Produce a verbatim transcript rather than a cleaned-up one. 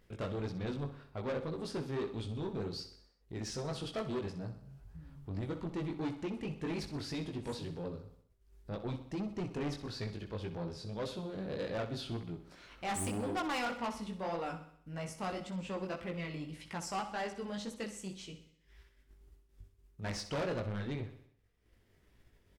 Libertadores mesmo. Agora, quando você vê os números, eles são assustadores, né? O Liverpool teve oitenta e três por cento de posse de bola. oitenta e três por cento de posse de bola. Esse negócio é, é absurdo. É a segunda o... maior posse de bola na história de um jogo da Premier League. Fica só atrás do Manchester City. Na história da Premier League?